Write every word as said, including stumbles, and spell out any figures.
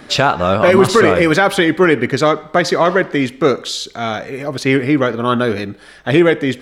chat though. I it was brilliant. Say. It was absolutely brilliant because I basically I read these books. Uh, obviously, he wrote them, and I know him. And he read these